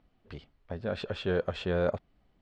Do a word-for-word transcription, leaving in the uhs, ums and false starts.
Weet je, als je, als je, als je,